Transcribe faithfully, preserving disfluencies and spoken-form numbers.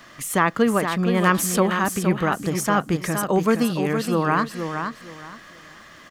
Exactly what exactly you mean, and I'm so happy you brought this up because over the years, Laura,